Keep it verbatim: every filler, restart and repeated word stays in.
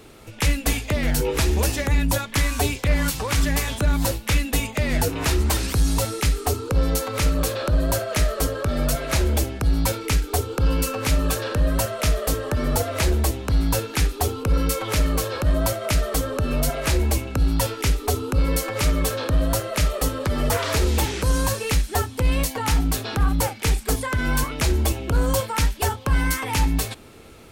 In the air, put your hands up in the air, put your hands up in the air.